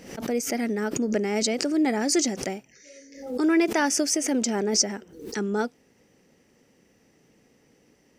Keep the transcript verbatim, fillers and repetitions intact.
यहाँ पर इस तरह नाक मुँह बनाया जाए तो वो नाराज़ हो जाता है। उन्होंने तासुफ से समझाना चाहा, अम्मा